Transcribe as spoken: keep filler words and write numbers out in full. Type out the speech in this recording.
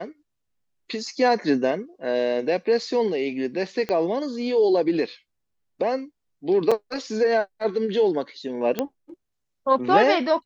psikiyatriden e, depresyonla ilgili destek almanız iyi olabilir. Ben burada size yardımcı olmak için varım. Doktor Ve, Bey, doktor